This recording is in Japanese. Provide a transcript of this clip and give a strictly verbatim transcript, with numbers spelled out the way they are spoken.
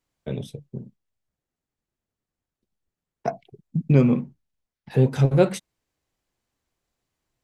あの、そうあでも、それ科学